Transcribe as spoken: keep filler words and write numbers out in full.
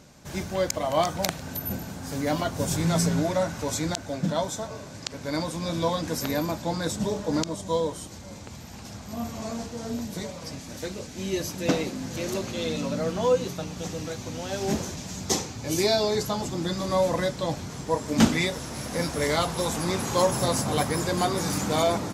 Tipo de trabajo se llama Cocina Segura, Cocina con Causa, que tenemos un eslogan que se llama Comes tú, comemos todos. ¿Sí? Sí, perfecto. ¿Y este, qué es lo que lograron hoy? ¿Estamos con un reto nuevo? El día de hoy estamos cumpliendo un nuevo reto por cumplir, entregar dos mil tortas a la gente más necesitada.